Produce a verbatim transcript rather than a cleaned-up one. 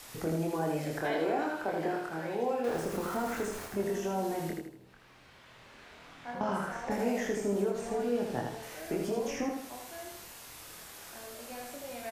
Поднимали якоря, когда король, запыхавшись, прибежал на берег. Ах, старейший сеньор Совета, ведь я чуть